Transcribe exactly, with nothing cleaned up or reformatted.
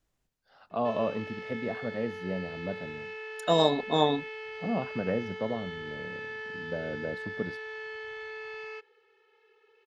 آه، آه، أنتِ بتحبي أحمد عز يعني عامةً يعني. آه، آه. آه، أحمد عز طبعًا ده ده super st